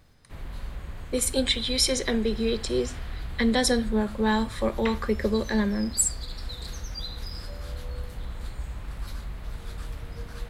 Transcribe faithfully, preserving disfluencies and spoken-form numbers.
This introduces ambiguities and doesn't work well for all clickable elements.